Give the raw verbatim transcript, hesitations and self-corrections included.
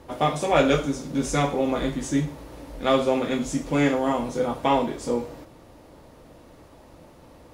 I found, somebody left this, this sample on my M P C, and I was on my M P C playing around, and I found it. So